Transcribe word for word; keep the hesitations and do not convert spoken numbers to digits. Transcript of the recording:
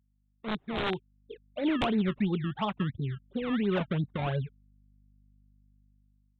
And so anybody that you would be talking to can be referenced as